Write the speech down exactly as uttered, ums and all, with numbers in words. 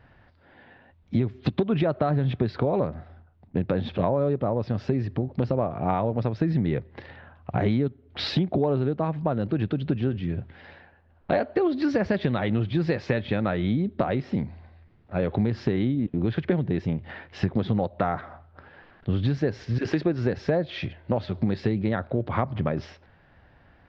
E eu, todo dia à tarde, a gente ia pra escola, pra gente ir pra aula, eu ia pra aula assim, às seis e pouco, começava, a aula começava às seis e meia. Aí, eu, cinco horas ali, eu tava trabalhando, todo dia, todo dia, todo dia, todo dia. Aí até os dezessete anos, aí nos dezessete anos aí, aí sim. Aí eu comecei, eu acho que eu te perguntei assim, você começou a notar, nos dezesseis para dezessete, nossa, eu comecei a ganhar corpo rápido demais.